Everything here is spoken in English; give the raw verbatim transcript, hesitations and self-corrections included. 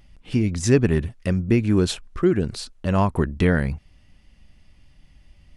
He exhibited ambiguous prudence and awkward daring.